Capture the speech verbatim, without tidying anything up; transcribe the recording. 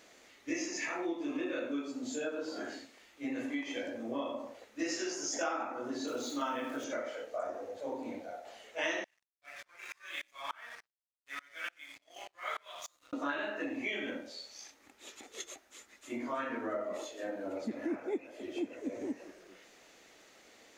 This is how we'll deliver goods and services in the future in the world. This is the start of this sort of smart infrastructure play that we're talking about. And by twenty thirty-five, there are going to be more robots on the planet than humans. The kind of robots, you don't know what's going to happen in the future. Okay?